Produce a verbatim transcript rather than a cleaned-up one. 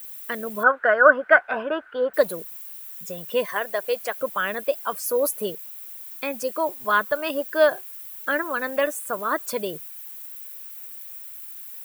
अनुभव कयो हिक अहिड़े केक जो जंहिंखे हर दफ़े चख पाइण ते अफ़सोस थिए ऐं जेको वात में हिक अणवणंदड़ सवादु छॾे।